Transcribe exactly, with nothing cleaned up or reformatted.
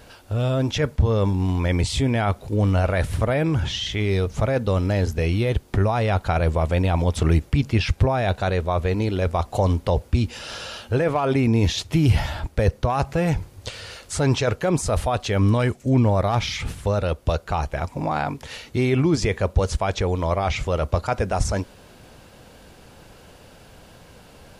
Încep emisiunea cu un refren și fredonez de ieri: ploaia care va veni a moțului Pitiș, ploaia care va veni le va contopi, le va liniști pe toate. Să încercăm să facem noi un oraș fără păcate. Acum e iluzie că poți face un oraș fără păcate, dar să